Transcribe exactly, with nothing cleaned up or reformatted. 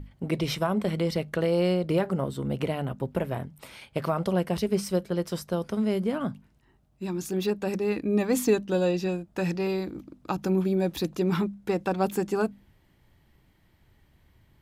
Když vám tehdy řekli diagnózu migréna poprvé, jak vám to lékaři vysvětlili, co jste o tom věděla? Já myslím, že tehdy nevysvětlili, že tehdy, a to mluvíme před těma dvaceti pěti let,